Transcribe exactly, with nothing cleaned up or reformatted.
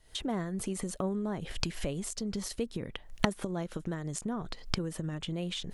Each man sees his own life defaced and disfigured, as the life of man is not to his imagination.